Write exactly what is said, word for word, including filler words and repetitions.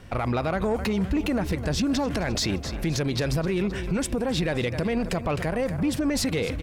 Rambla d'Aragó que impliquen afectacions al trànsit. Fins a mitjans d'abril no es podrà girar directament cap al carrer Bisbe Meseguer.